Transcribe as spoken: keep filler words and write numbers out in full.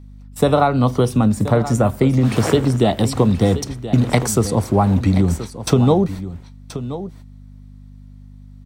Several Northwest municipalities are failing to service their Eskom debt in excess of one billion. To note,